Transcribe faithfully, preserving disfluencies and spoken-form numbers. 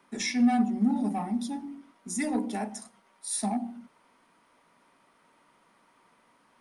Chemin du Mourvenc, zéro quatre, cent